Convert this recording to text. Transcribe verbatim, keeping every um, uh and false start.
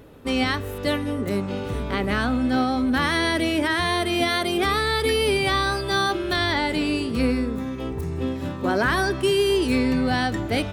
The afternoon, and I'll know Mary, Harry, Harry, Harry, I'll know marry you. Well, I'll give you a big